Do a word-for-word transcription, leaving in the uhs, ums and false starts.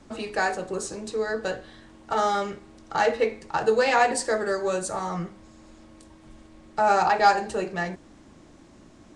if you guys have listened to her, but um, I picked, the way I discovered her was, um, uh, I got into like mag